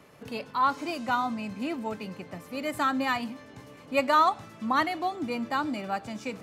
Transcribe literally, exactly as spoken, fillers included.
के आखिरी गांव में भी वोटिंग की तस्वीरें सामने आई हैं। यह गांव मानेबोंग देंताम निर्वाचन क्षेत्र